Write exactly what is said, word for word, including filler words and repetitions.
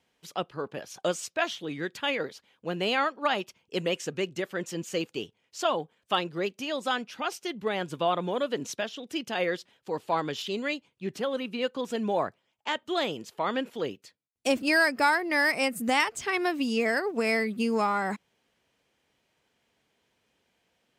a purpose, especially your tires. When they aren't right, it makes a big difference in safety. So, find great deals on trusted brands of automotive and specialty tires for farm machinery, utility vehicles, and more at Blaine's Farm and Fleet. If you're a gardener, it's that time of year where you are